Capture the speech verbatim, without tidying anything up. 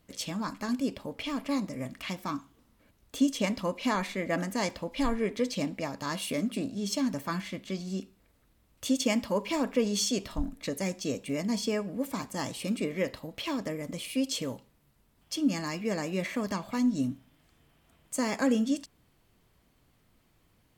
前往当地投票站的人开放。提前投票是人们在投票日之前表达选举意向的方式之一。提前投票这一系统旨在解决那些无法在选举日投票的人的需求，近年来越来越受到欢迎。在二零一九